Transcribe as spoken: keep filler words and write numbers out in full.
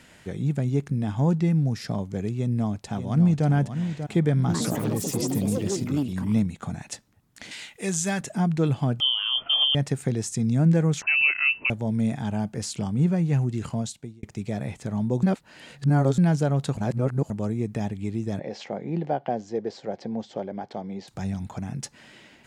و یک نهاد مشاوره ناتوان می‌داند که به مسائل سیستمی رسیدگی نمی‌کند. عزت عبدالهادی فلسطینیان در اسرائیل جوامع عرب اسلامی و یهودی خواست به یکدیگر احترام بگذارند. ناراضی نظرات خود درباره درگیری در اسرائیل و غزه به صورت مسالمت‌آمیز بیان کنند.